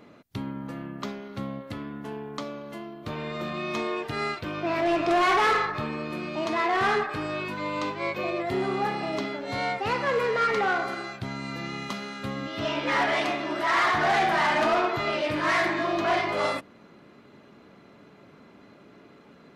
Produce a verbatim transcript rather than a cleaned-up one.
Bienaventurado el varón que no anduvo en consejo de malo. Bienaventurado el varón que no anduvo en consejo.